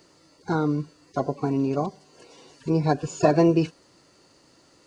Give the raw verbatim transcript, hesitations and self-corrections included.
um, double pointed needle, and you have the seven before.